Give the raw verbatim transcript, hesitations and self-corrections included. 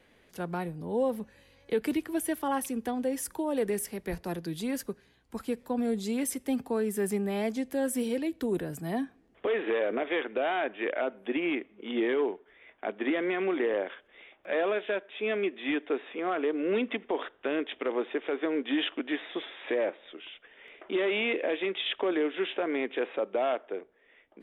trabalho novo. Eu queria que você falasse então da escolha desse repertório do disco, porque, como eu disse, tem coisas inéditas e releituras, né? Pois é, na verdade, a Dri e eu, a Dri é minha mulher, ela já tinha me dito assim, olha, é muito importante para você fazer um disco de sucessos. E aí a gente escolheu justamente essa data